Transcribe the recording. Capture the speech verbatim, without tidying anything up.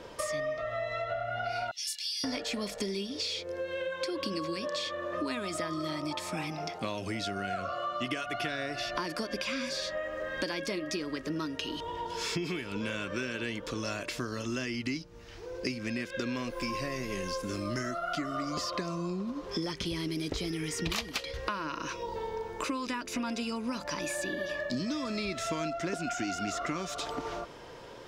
Has Pierre let you off the leash? Talking of which, where is our learned friend? Oh, he's around. You got the cash? I've got the cash, but I don't deal with the monkey. Well, now that ain't polite for a lady. Even if the monkey has the Mercury Stone. Lucky I'm in a generous mood. Ah, crawled out from under your rock, I see. No need for unpleasantries, Miss Croft.